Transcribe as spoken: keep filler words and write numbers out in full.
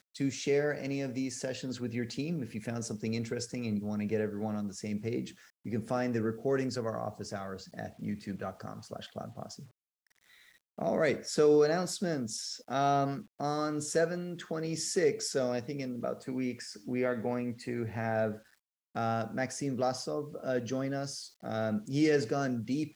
to share any of these sessions with your team. If you found something interesting and you want to get everyone on the same page, you can find the recordings of our office hours at youtube.com slash Cloud Posse. All right, so announcements. Um, on seven twenty-six, so I think in about two weeks, we are going to have uh, Maxime Vlasov uh, join us. Um, he has gone deep